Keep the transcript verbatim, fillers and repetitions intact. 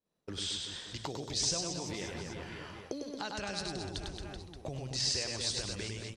de corrupção no governo, um atrás do outro, como dissemos também